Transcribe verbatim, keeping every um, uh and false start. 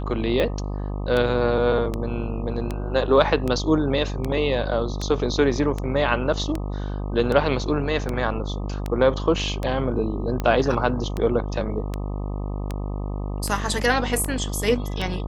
الكليات من من الواحد مسؤول مية في المية او صفر سوري زيرو في المية عن نفسه، لان الواحد مسؤول مية في المية عن نفسه. انت كلها بتخش اعمل اللي انت عايزه، محدش بيقول لك تعمل ايه. صح، عشان كده انا بحس ان شخصيه يعني